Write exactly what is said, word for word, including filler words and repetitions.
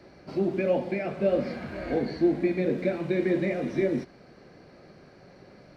Super ofertas, o Supermercado Ebenezer.